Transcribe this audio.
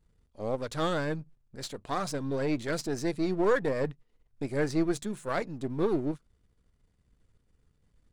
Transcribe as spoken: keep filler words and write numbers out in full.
All the time, Mister Possum lay just as if he were dead, because he was too frightened to move.